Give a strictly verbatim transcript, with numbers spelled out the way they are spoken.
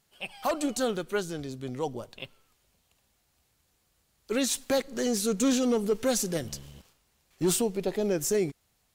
How do you tell the president he's been rogue-ward? Respect the institution of the president. You saw Peter Kenneth saying,